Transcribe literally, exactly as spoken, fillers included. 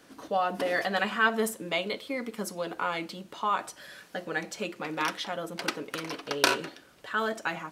quad there. And then I have this magnet here because when I depot, like when I take my MAC shadows and put them in a palette, I have